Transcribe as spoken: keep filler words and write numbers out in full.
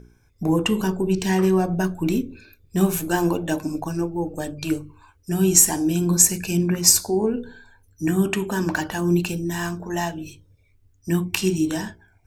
Bw'otuuka ku bitaale wa Bakuli n'ovuga ng'odda ku mukono gwo ogwa ddyo n'oyisa Mengo Secondary School n'otuuka mu katawuni k'e Nankulabye n'okkirira